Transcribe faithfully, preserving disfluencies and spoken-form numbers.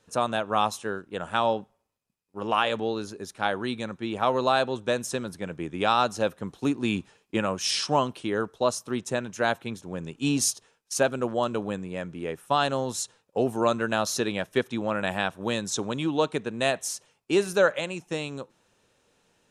It's on that roster. You know, how reliable is, is Kyrie going to be? How reliable is Ben Simmons going to be? The odds have completely, you know, shrunk here. Plus three ten at DraftKings to win the East, seven to one to win the N B A Finals. Over-under now sitting at fifty-one and a half wins. So when you look at the Nets, is there anything